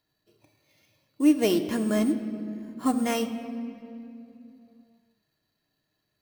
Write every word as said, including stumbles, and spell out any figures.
Quý vị thân mến, hôm nay